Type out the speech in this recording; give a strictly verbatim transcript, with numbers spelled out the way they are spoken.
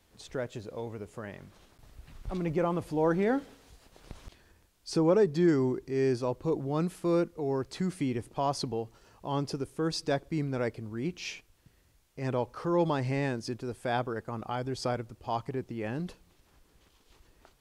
stretches over the frame. I'm going to get on the floor here. So what I do is I'll put one foot or two feet, if possible, onto the first deck beam that I can reach, and I'll curl my hands into the fabric on either side of the pocket at the end.